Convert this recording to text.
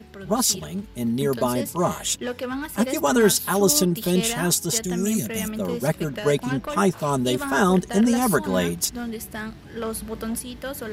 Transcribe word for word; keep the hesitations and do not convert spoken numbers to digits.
rustling in nearby brush. AccuWeather's Allison Finch has the story about the record-breaking python they found in the Everglades.